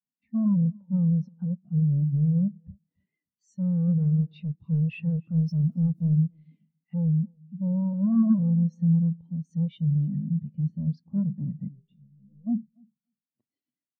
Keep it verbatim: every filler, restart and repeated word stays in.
Turn the palms up on your lap so that your palm chakras are open, and you will notice a little pulsation there because there's quite a bit of energy.